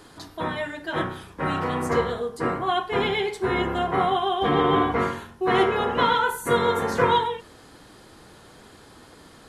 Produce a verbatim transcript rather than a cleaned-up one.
Fire a gun, we can still do our bit with the hoe. When your muscles are strong.